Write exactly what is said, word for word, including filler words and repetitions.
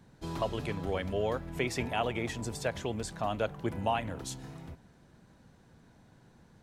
Republican Roy Moore facing allegations of sexual misconduct with minors.